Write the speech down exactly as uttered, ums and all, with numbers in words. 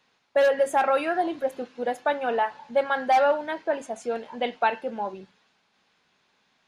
Pero el desarrollo de la infraestructura española demandaba una actualización del parque móvil.